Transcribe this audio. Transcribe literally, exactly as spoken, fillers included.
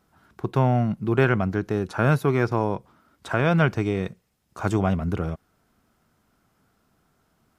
보통 노래를 만들 때 자연 속에서 자연을 되게 가지고 많이 만들어요.